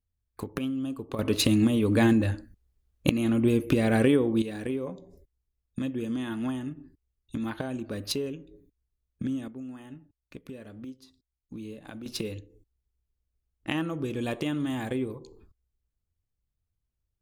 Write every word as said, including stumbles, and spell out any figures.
Kupiny me kupotoceng me Uganda I nino dwe pyera aryo wiye aryo me dwe me angwen I mwaka alip acel mia abungwen ki pyera abic wiye abicel. En obedo latin me aryo